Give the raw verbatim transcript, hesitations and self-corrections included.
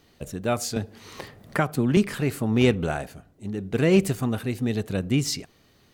Dat ze katholiek gereformeerd blijven, in de breedte van de gereformeerde traditie.